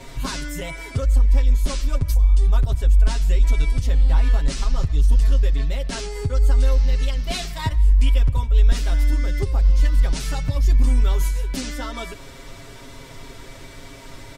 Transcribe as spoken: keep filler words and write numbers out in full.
ფაქტზე როცა მთელი მსოფლიო მაკოცებს ტრაკზე იცოდეთ უჩები დაიბანეთ ამ ადგილს უფრთხილდები მეტად როცა მეუბნებიან ვერ ხარ ვიღებ კომპლიმენტად თურმე თუფაკი ჩემს გამო საფლავში ბრუნავს თუმცა ამაზე